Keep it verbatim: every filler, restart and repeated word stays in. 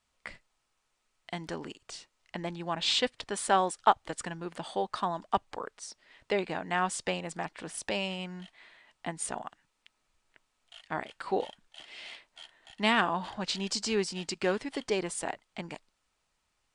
and delete. And then you want to shift the cells up. That's going to move the whole column upwards. There you go. Now Spain is matched with Spain, and so on. All right, cool. Now, what you need to do is you need to go through the data set and get,